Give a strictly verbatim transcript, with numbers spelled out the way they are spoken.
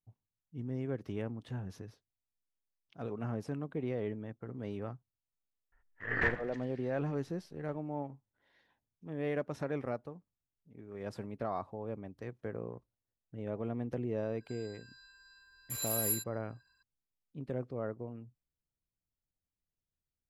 y me divertía muchas veces. Algunas veces no quería irme, pero me iba. Pero la mayoría de las veces era como, me voy a ir a pasar el rato y voy a hacer mi trabajo, obviamente, pero me iba con la mentalidad de que estaba ahí para interactuar con